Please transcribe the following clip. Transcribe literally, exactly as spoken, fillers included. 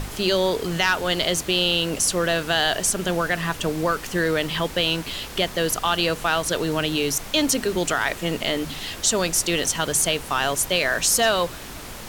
feel that one as being sort of uh, something we're going to have to work through and helping get those audio files that we want to use into Google Drive and, and showing students how to save files there. So